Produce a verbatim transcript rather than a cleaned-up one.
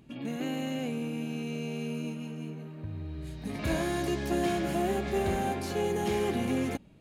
매일